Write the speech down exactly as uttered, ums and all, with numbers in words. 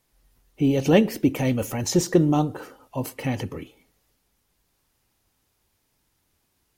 He at length became a Franciscan monk of Canterbury.